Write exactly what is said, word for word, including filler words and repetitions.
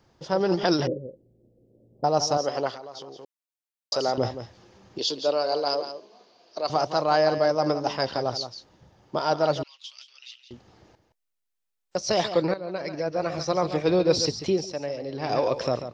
فهم المحل خلاص سامحنا خلاص سلامة يسد الله رفعت الراية البيضاء من ضحين خلاص ما أدرج الصيح كنا أنا أجدادنا حصلان في حدود الستين سنة يعني لها أو أكثر